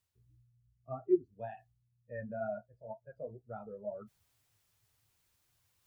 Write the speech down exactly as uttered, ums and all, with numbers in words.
Uh, it was wet, and uh, it's a, it's a rather large